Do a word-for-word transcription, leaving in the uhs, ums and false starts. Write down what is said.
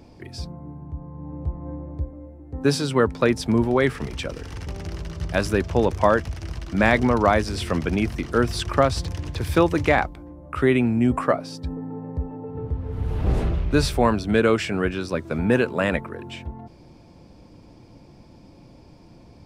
This is where plates move away from each other. As they pull apart, magma rises from beneath the Earth's crust to fill the gap, creating new crust. This forms mid-ocean ridges like the Mid-Atlantic Ridge.